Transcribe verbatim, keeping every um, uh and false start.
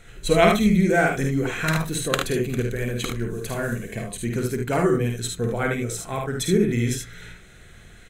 So after you do that, then you have to start taking advantage of your retirement accounts, because the government is providing us opportunities